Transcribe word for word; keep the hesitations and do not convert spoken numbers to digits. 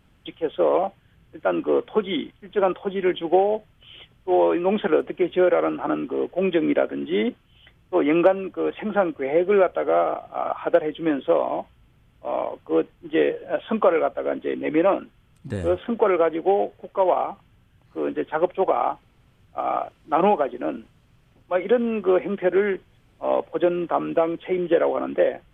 이렇게 해서 일단 그 토지, 일정한 토지를 주고 또 농사를 어떻게 지어라는 하는 그 공정이라든지 또 연간 그 생산 계획을 갖다가 하달해 주면서 어, 그 이제 성과를 갖다가 이제 내면은 네. 그 성과를 가지고 국가와 그 이제 작업조가 아, 나누어 가지는 막 이런 그 형태를 어, 보전 담당 책임제라고 하는데